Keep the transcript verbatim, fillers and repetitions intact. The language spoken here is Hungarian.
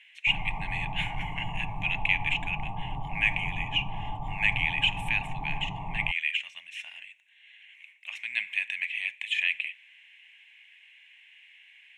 Semmit nem ér ebben a kérdéskörben. A megélés. A megélés, a felfogás, a megélés az, ami számít. Azt meg nem teheti meg helyette senki.